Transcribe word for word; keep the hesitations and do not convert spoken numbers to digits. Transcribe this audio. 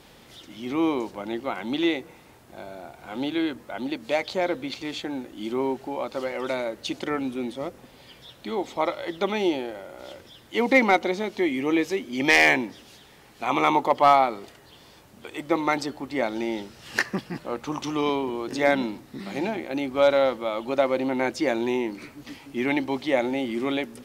हिरो भनेको हामीले हामीले हामीले व्याख्या र विश्लेषण हिरोको अथवा एउटा चित्रण जुन छ त्यो फरक एकदमै एउटै मात्रै छ। त्यो हिरोले चाहिँ हिम्यान, लामो लामो कपाल, एकदम मान्छे कुटिहाल्ने, ठुल्ठुलो ज्यान हैन, अनि गएर गोदावरीमा नाचिहाल्ने, हिरोनी बोकिहाल्ने, हिरोले